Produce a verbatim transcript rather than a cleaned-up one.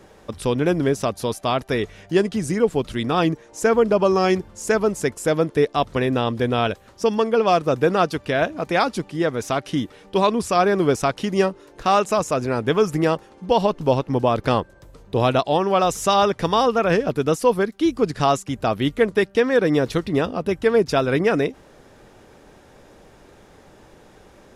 सात सौ नड़िनवे सत्त सौ सताहठ ते यानी कि zero four three nine seven nine nine seven six seven ते अपने नाम दे नाल। सो मंगलवार दा दिन आ चुका है अते आ चुकी है वैसाखी। तुहानू सारिआं नू वैसाखी दियां खालसा साजना दिवस दियां बहुत बहुत मुबारकां। तुहाडा आउण वाला साल कमाल दा रहे अते दसो फिर की कुछ खास कीता वीकेंड ते किवें रहियां छुट्टियां अते किवें चल रहियां ने।